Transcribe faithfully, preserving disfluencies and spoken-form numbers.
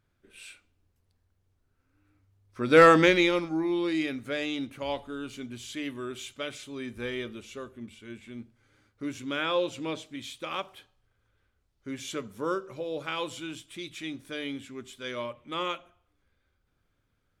For there are many unruly and vain talkers and deceivers, especially they of the circumcision, whose mouths must be stopped, who subvert whole houses, teaching things which they ought not,